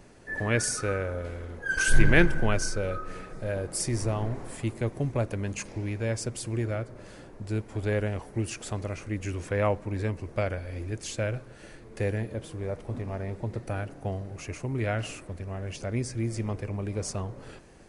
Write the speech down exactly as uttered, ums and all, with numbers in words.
Com esse procedimento, com essa decisão, fica completamente excluída essa possibilidade de poderem reclusos que são transferidos do FEAL, por exemplo, para a Ilha Terceira, terem a possibilidade de continuarem a contatar com os seus familiares, continuarem a estar inseridos e manter uma ligação